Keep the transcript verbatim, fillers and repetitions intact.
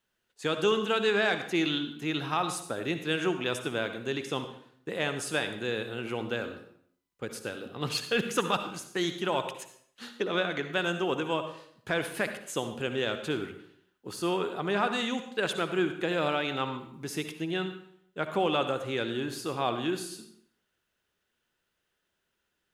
Så jag dundrade iväg till, till Hallsberg. Det är inte den roligaste vägen. Det är liksom det är en sväng, det är en rondell på ett ställe. Annars är det liksom bara spikrakt hela vägen. Men ändå, det var perfekt som premiärtur. Och så, ja, men jag hade gjort det som jag brukar göra innan besiktningen. Jag kollade att helljus och halvljus